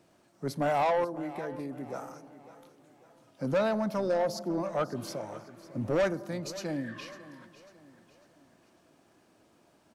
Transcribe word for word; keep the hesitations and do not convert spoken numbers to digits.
It was my hour a week I gave to God. And then I went to law school in Arkansas, and boy, did things change.